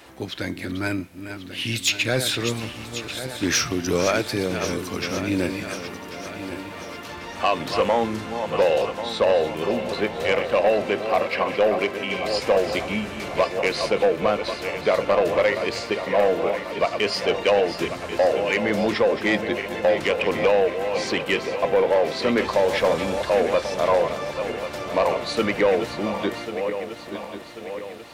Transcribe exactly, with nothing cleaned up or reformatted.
گفتن که من هیچ کس را به شجاعت آقاکاشانی ندیدم. همزمان با سال روز ارتحال پرچمدار ایستادگی و استقامت در برابر استعمار و استبداد، عالم مجاهد آیت الله سید ابوالقاسم کاشانی تا و سرا مراسم یاد بود.